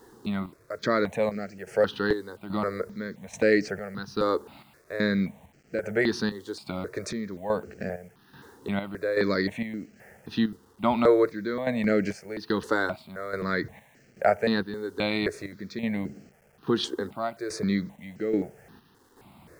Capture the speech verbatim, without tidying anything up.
You know, I try to tell them not to get frustrated and that they're going to make mistakes, they're going to mess up, and that the biggest thing is just to continue to work. And, you know, every day, like, if you if you don't know what you're doing, you know, just at least go fast, you know. And, like, I think at the end of the day, if you continue to push and practice and you, you go